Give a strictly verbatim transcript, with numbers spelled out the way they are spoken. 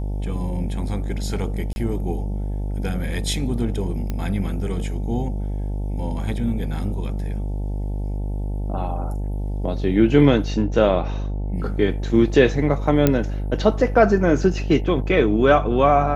좀 정성스럽게 키우고 그 다음에 애 친구들 좀 많이 만들어주고 뭐 해주는 게 나은 것 같아요. 아, 맞아요. 요즘은 진짜 음. 그게 둘째 생각하면은 첫째까지는 솔직히 좀 꽤 우아, 우아